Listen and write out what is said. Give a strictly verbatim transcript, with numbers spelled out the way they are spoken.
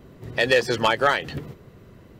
and this is my grind.